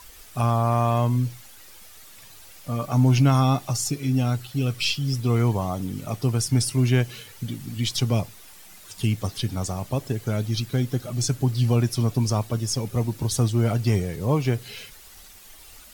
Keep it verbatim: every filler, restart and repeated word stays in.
a, a možná asi i nějaký lepší zdrojování. A to ve smyslu, že když třeba chtějí patřit na západ, jak rádi říkají, tak aby se podívali, co na tom západě se opravdu prosazuje a děje. Jo? Že